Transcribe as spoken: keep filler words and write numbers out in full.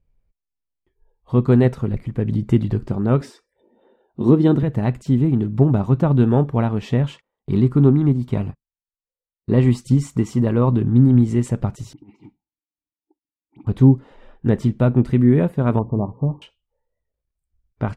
Reconnaître la culpabilité du docteur Knox reviendrait à activer une bombe à retardement pour la recherche et l'économie médicale. La justice décide alors de minimiser sa participation. Après tout, n'a-t-il pas contribué à faire avancer la recherche ? Par